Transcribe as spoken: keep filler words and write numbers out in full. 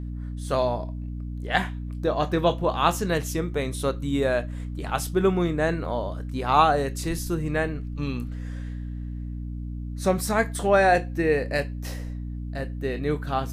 Så ja, det, og det var på Arsenals hjemmebane, så de, uh, de har spillet mod hinanden, og de har uh, testet hinanden. Mm. Som sagt tror jeg, at, uh, at, at uh, Newcastle